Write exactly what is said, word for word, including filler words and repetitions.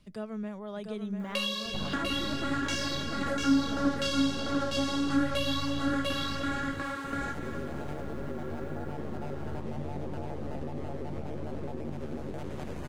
The government were like getting mad.